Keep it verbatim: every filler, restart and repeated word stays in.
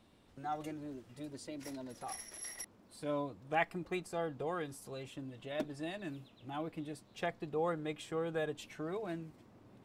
Now we're going to do the same thing on the top. So that completes our door installation. The jab is in, and now we can just check the door and make sure that it's true, and